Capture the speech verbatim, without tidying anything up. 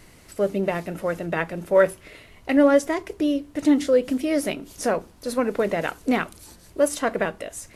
flipping back and forth and back and forth, and realized that could be potentially confusing. So just wanted to point that out. Now, let's talk about this.